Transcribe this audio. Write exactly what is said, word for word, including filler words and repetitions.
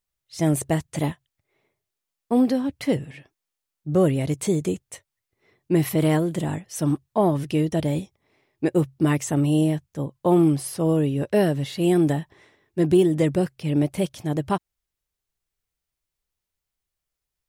Känns bättre. Om du har tur, börjar det tidigt. Med föräldrar som avgudar dig. Med uppmärksamhet och omsorg och överseende. Med bilderböcker med tecknade papper.